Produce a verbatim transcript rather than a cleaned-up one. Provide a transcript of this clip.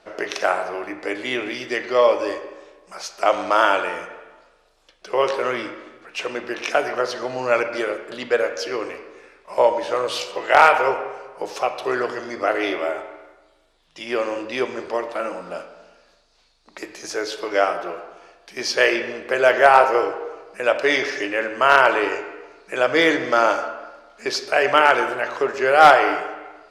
Peccato, lì per lì ride e gode, ma sta male. Tre volte noi facciamo i peccati quasi come una liberazione. Oh, mi sono sfogato, ho fatto quello che mi pareva. Dio, non Dio, mi importa nulla che ti sei sfogato. Ti sei impelagato nella pesce, nel male, nella melma e stai male, te ne accorgerai.